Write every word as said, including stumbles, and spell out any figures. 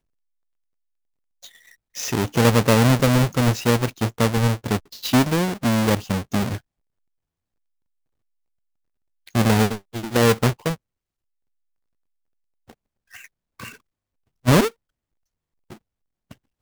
Sí, es que la Patagonia también es conocida porque está como entre Chile y Argentina. Y la isla de Pascua, ¿no?